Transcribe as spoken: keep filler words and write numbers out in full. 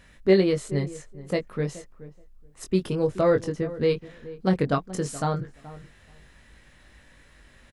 Biliousness, said Chris, speaking authoritatively, like a doctor's son.